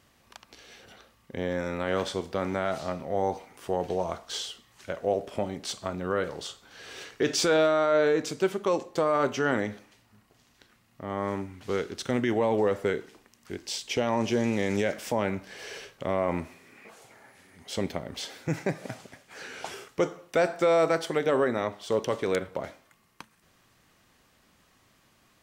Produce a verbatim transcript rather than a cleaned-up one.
And I also have done that on all four blocks at all points on the rails. It's uh, it's a difficult uh, journey, um, but it's going to be well worth it. It's challenging and yet fun um, sometimes. But that uh, that's what I got right now. So I'll talk to you later. Bye.